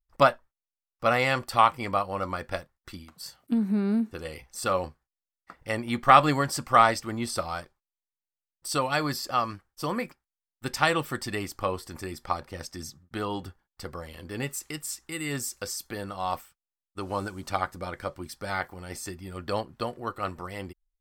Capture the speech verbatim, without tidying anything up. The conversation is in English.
But but I am talking about one of my pet peeves mm-hmm. today. So, and you probably weren't surprised when you saw it. So I was, um, so let me, the title for today's post and today's podcast is Build to Brand. And it's, it's, it is a spin off the one that we talked about a couple weeks back when I said, you know, don't, don't work on branding.